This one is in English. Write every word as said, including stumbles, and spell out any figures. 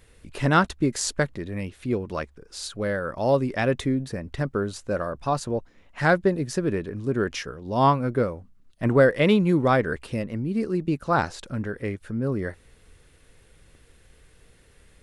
cannot be expected in a field like this, where all the attitudes and tempers that are possible have been exhibited in literature long ago, and where any new writer can immediately be classed under a familiar